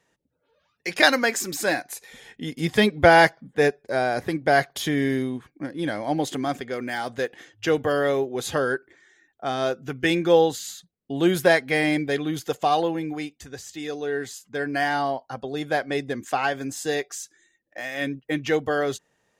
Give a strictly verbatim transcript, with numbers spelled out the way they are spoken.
it kind of makes some sense. You, you think back that, uh, think back to, you know, almost a month ago now that Joe Burrow was hurt. Uh, the Bengals lose that game. They lose the following week to the Steelers. They're now, I believe that made them five and six. And, and Joe Burrow's